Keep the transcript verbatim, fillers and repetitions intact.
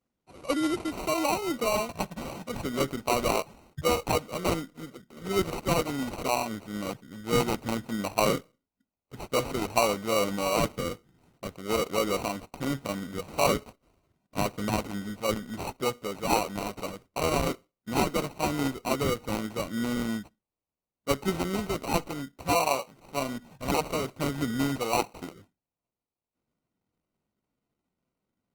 This is so long ago. Listen, listen, Father. The, I, I know, really the starting songs and like, the other connecting the heart, especially the heart there and the also, like the, the other songs came from the heart, also not in these like, it's just a God, and also like, alright, now I gotta find these other songs that mean, like, the music often taught from, and also it tends to mean a lot to you.